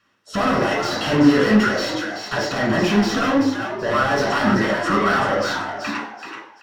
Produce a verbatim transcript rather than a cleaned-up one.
Starlights can be of interest as dimension stones or as aggregate fruit levels.